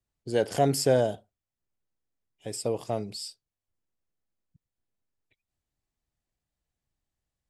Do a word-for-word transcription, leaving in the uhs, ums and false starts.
زائد خمسة هيساوي خمس.